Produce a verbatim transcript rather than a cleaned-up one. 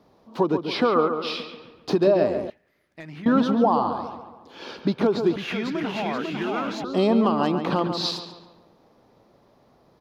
for the church today. And here's why. Because the human heart, yours and mine, comes